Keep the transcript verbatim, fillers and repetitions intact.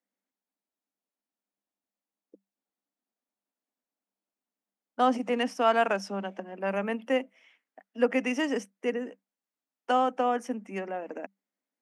No, sí tienes toda la razón, Natalia. Realmente lo que dices es, tiene todo, todo el sentido, la verdad.